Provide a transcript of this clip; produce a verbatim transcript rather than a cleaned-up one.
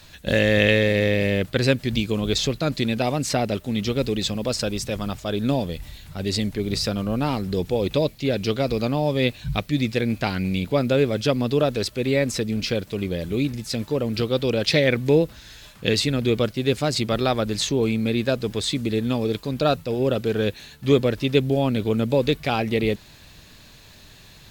Eh, per esempio dicono che soltanto in età avanzata alcuni giocatori sono passati, Stefano, a fare il nove, ad esempio Cristiano Ronaldo. Poi Totti ha giocato da nove a più di trenta anni, quando aveva già maturato esperienze di un certo livello. Yildiz è ancora un giocatore acerbo, eh, sino a due partite fa si parlava del suo immeritato possibile rinnovo del contratto, ora per due partite buone con Bodo e Cagliari